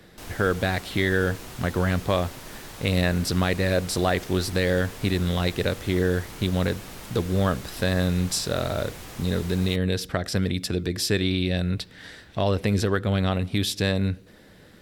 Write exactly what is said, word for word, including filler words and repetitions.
her back here, my grandpa, and my dad's life was there. He didn't like it up here. He wanted the warmth and, uh, you know, the nearness, proximity to the big city and all the things that were going on in Houston.